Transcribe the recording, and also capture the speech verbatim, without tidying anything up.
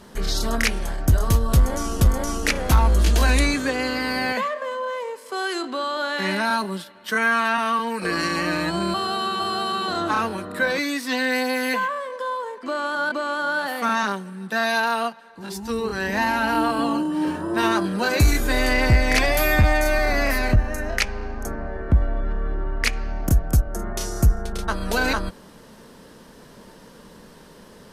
Show me that door. I was waving, waiting for you, boy, and I was drowning. I went crazy. Found out that's the way out. Now I'm waving. I'm waving.